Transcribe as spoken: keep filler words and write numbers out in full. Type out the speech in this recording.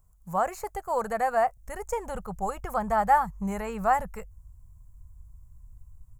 வருஷத்துக்கு ஒரு தடவை திருச்செந்தூருக்கு போயிட்டு வந்தாதான் நிறைவா இருக்கு.